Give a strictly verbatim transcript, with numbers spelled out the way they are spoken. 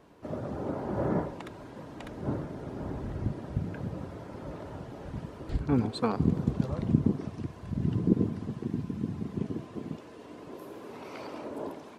Non, non, ça va. Ça va ?